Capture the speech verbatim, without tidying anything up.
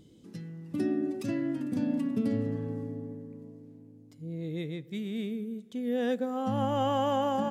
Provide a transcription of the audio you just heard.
Te vi llegar